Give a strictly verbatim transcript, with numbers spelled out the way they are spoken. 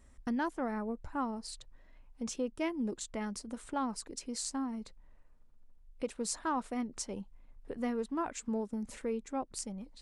Another hour passed, and he again looked down to the flask at his side. It was half empty, but there was much more than three drops in it.